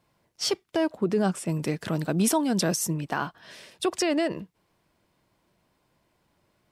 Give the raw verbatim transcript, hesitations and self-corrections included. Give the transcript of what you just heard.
십 대 고등학생들, 그러니까 미성년자였습니다. 쪽지에는